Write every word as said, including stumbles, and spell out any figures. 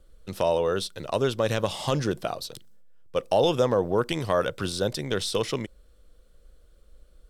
followers and others might have one hundred thousand. But all of them are working hard at presenting their social media